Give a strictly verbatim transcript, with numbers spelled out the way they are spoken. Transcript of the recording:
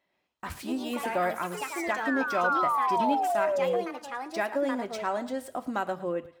A few years ago, I was stuck in a job that didn't excite me, juggling the challenges of motherhood